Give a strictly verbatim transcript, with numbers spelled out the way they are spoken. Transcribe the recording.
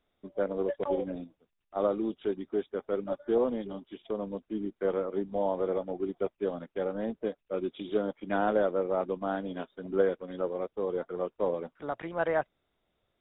all'interno dello stabilimento. Alla luce di queste affermazioni non ci sono motivi per rimuovere la mobilitazione. Chiaramente la decisione finale avverrà domani in assemblea con i lavoratori a Crevalcore. La prima reazione